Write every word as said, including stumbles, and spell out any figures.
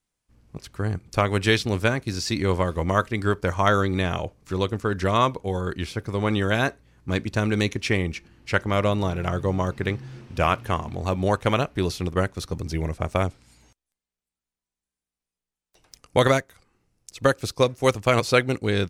That's great. Talking with Jason Levesque. He's the C E O of Argo Marketing Group. They're hiring now. If you're looking for a job or you're sick of the one you're at, might be time to make a change. Check them out online at argo marketing dot com. We'll have more coming up. You listen to The Breakfast Club on Z one oh five point five. Welcome back. It's the Breakfast Club, fourth and final segment with